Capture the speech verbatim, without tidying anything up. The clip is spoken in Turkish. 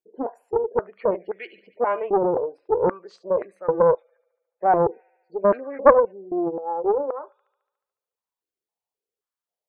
Taksim, Kadıköy gibi iki tane yeri olsun. Onun dışında insanlar gayet güvenli huylar giyiniyor yani ama